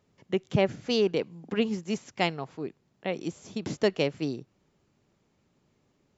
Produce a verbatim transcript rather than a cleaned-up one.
the cafe that brings this kind of food right is hipster cafe